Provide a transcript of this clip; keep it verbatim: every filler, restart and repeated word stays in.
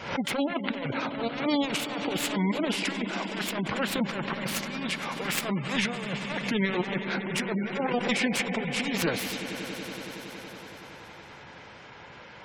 to look good, aligning yourself with some ministry or some person for prestige or some visual effect in your life, but you have no relationship with Jesus.